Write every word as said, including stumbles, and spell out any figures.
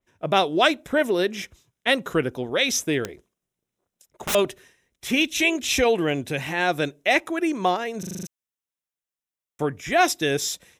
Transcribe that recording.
about white privilege and critical race theory. Quote, teaching children to have an equity mindset for justice